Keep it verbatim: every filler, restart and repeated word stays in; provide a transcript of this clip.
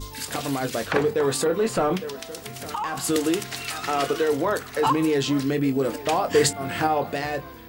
compromised by COVID. There were certainly some, absolutely, uh, but there weren't as many as you maybe would have thought based on how bad